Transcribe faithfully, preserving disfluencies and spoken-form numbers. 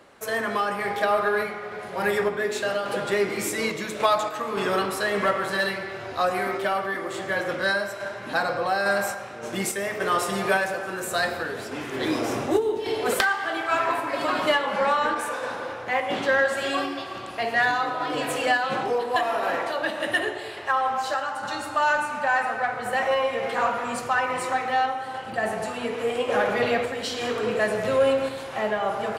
Saying I'm out here in Calgary. Want to give a big shout out to J B C, Juicebox Crew, you know what I'm saying? Representing out here in Calgary. Wish you guys the best. Had a blast. Be safe, and I'll see you guys up in the ciphers. Peace. Woo! What's up, Honey Rocker from Cooktown, Bronx, and New Jersey, and now A T L. um, shout out to Juicebox. You guys are representing. You're Calgary's finest right now. You guys are doing your thing. I really appreciate what you guys are doing. And um,